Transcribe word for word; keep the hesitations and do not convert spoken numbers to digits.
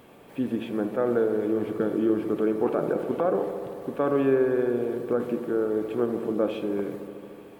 fizic și mental, e un, jucă, e un jucător important. Iar cu Taro, cu Taro e practic cel mai bun fundaș